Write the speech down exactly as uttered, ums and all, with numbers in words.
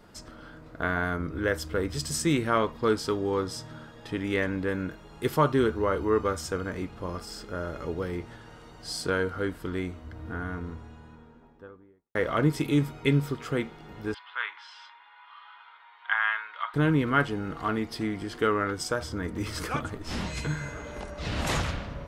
um, Let's Play, just to see how close I was to the end. And if I do it right, we're about seven or eight parts uh, away, so hopefully um, that'll be okay. I need to inf infiltrate this place, and I can only imagine I need to just go around and assassinate these guys.